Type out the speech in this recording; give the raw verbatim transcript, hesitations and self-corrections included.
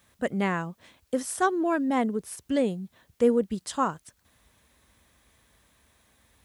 But now, if some more men would spling, they would be taught.